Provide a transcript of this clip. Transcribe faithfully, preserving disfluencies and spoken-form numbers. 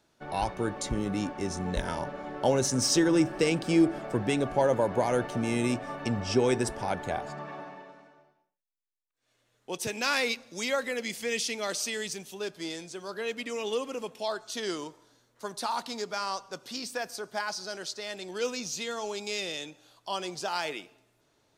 Opportunity is now. I want to sincerely thank you for being a part of our broader community. Enjoy this podcast. Well, tonight we are going to be finishing our series in Philippians, and we're going to be doing a little bit of a part two from talking about the peace that surpasses understanding, really zeroing in on anxiety.